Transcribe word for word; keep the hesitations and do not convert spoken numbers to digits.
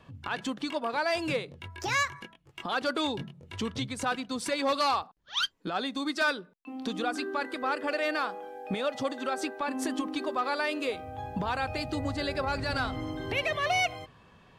आज चुटकी को भगा लाएंगे। क्या? हाँ छोटू, चुटकी की शादी तुझसे ही होगा। लाली तू भी चल, तू जुरासिक पार्क के बाहर खड़े रहना, मैं और छोटू जुरासिक पार्क से चुटकी को भगा लाएंगे। बाहर आते ही तू मुझे लेके भाग जाना। ठीक है मालिक।